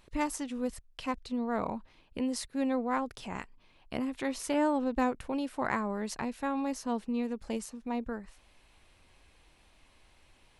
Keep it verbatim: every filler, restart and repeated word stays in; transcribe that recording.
passage with Captain Rowe in the schooner Wildcat, and after a sail of about twenty-four hours, I found myself near the place of my birth.